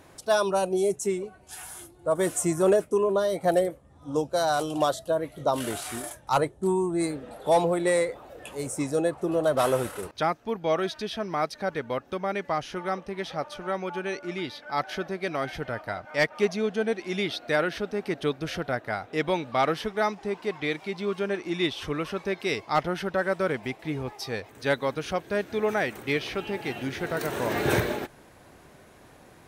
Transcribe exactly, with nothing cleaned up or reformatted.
আমরা নিয়েছি, তবে সিজনের তুলনায় এখানে লোকাল মাছটার একটু দাম বেশি, আর একটু কম হইলে এই সিজনের তুলনায় ভালো হইতো। চাঁদপুর বড় স্টেশন মাছঘাটে বর্তমানে পাঁচশো গ্রাম থেকে সাতশো গ্রাম ওজনের ইলিশ আটশো থেকে নয়শো টাকা, এক কেজি ওজনের ইলিশ তেরোশো থেকে চোদ্দশো টাকা এবং বারোশো গ্রাম থেকে দেড় কেজি ওজনের ইলিশ ষোলোশো থেকে আঠারোশো টাকা দরে বিক্রি হচ্ছে, যা গত সপ্তাহের তুলনায় দেড়শো থেকে দুইশো টাকা কম।